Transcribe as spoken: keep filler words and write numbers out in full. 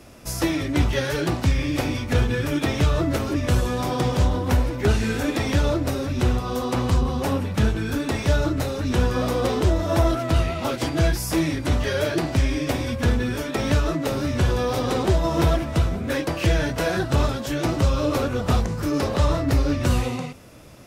Seni geldi gönül yanıyor, gönül yanıyor, gönül yanıyor. Hacı Nefsim geldi gönül yanıyor. Mekke'de hacılar hakkı anıyor.